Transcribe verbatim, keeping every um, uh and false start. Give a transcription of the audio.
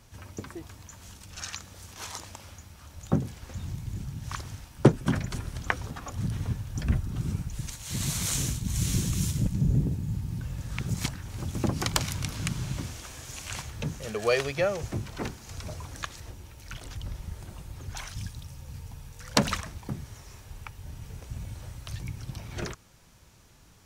Sí. And away we go.